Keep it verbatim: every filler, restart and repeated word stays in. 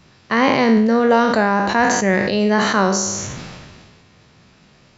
I am no longer a partner in the house.